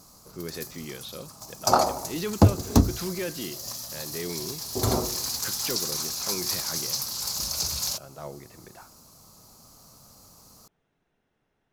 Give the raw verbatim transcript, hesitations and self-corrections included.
그것에 뒤이어서 나오게 됩니다. 이제부터 그 두 가지 내용이 극적으로 이제 상세하게 나오게 됩니다.